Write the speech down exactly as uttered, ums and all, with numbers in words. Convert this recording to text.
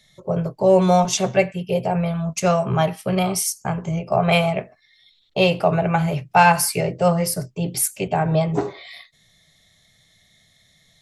cuando como. Ya practiqué también mucho mindfulness antes de comer, eh, comer más despacio y todos esos tips que también